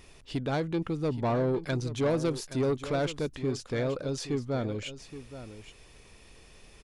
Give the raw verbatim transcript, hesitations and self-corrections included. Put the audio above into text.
He dived into the burrow, and the jaws of steel clashed at his tail as he vanished.